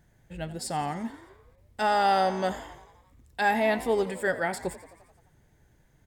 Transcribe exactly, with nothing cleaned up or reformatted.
of the song. Um, a handful of different Rascal